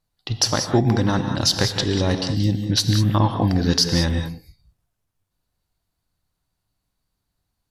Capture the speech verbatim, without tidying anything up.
Die zwei oben genannten Aspekte der Leitlinien müssen nun auch umgesetzt werden.